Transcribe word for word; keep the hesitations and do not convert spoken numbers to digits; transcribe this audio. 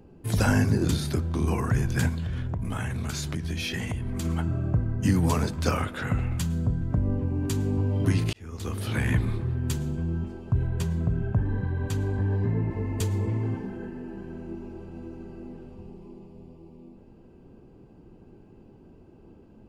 If thine is the glory, then mine must be the shame. You want it darker. We kill the flame.